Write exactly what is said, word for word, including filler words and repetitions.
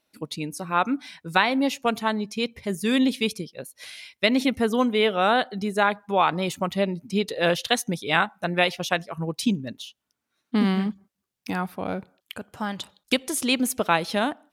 Routinen zu haben, weil mir Spontanität persönlich wichtig ist. Wenn ich eine Person wäre, die sagt, boah, nee, Spontanität äh, stresst mich eher, dann wäre ich wahrscheinlich auch ein Routinenmensch. Mhm. Ja, voll. Good point. Gibt es Lebensbereiche,